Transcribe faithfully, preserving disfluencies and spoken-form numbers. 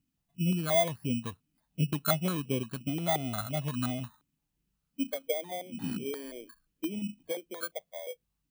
hemos llegado a doscientos. En tu caso, doctor, ¿qué tal la, la jornada? Pasamos eh, un sol sobrepasado.